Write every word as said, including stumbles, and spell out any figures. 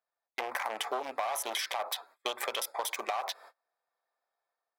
Im Kanton Basel-Stadt wird für das Postulat